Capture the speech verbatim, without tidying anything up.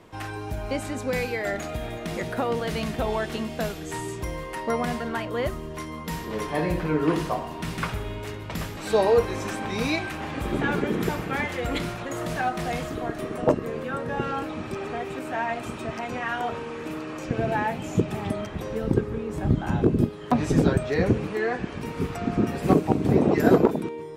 This is where your your co-living, co-working folks, where one of them might live. We're heading to the rooftop. So this is the this is our rooftop garden. This is our place for people to do yoga, to exercise, to hang out, to relax, and feel the breeze of that. This is our gym here. It's not complete yet.